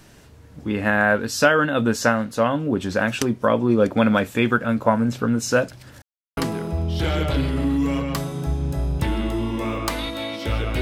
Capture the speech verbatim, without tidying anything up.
We have Siren of the Silent Song, which is actually probably like one of my favorite uncommons from the set.